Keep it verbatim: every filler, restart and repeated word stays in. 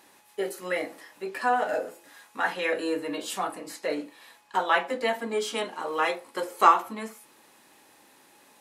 its length because my hair is in its shrunken state. I like the definition. I like the softness